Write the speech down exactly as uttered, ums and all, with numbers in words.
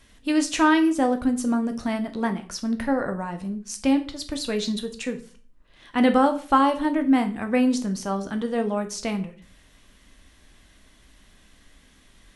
He was trying his eloquence among the clan at Lennox, when Ker, arriving, stamped his persuasions with truth, and above five hundred men arranged themselves under their lord's standard.